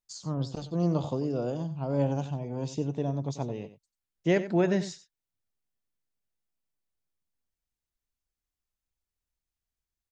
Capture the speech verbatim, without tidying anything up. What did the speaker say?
Me estás poniendo jodido, ¿eh? A ver, déjame que voy a ir tirando cosas al aire. ¿Qué puedes